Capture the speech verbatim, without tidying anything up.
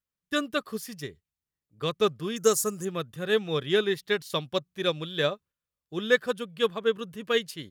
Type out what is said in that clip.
ଅତ୍ୟନ୍ତ ଖୁସି ଯେ ଗତ ଦୁଇ ଦଶନ୍ଧି ମଧ୍ୟରେ ମୋ ରିଅଲ୍ ଇଷ୍ଟେଟ୍ ସମ୍ପତ୍ତିର ମୂଲ୍ୟ ଉଲ୍ଲେଖଯୋଗ୍ୟ ଭାବେ ବୃଦ୍ଧି ପାଇଛି।